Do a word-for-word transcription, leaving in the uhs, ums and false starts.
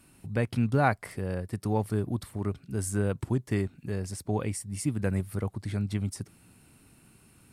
Back in Black, tytułowy utwór z płyty zespołu A C D C wydanej w roku tysiąc dziewięćset